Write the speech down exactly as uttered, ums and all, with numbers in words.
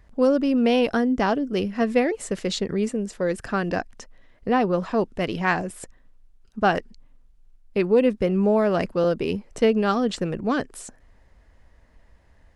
Willoughby may undoubtedly have very sufficient reasons for his conduct, and I will hope that he has. But it would have been more like Willoughby to acknowledge them at once.